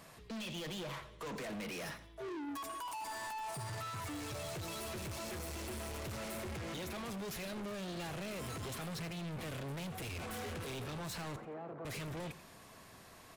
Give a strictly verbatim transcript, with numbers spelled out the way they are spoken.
Mediodía. COPE Almería. Ya estamos buceando en la red, ya estamos en internet. Eh, vamos a ojear, por ejemplo,